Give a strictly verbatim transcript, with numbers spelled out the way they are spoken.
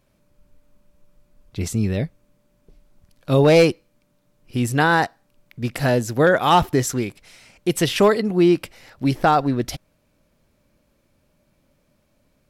Jason, you there? Oh, wait. He's not, because we're off this week. It's a shortened week. We thought we would take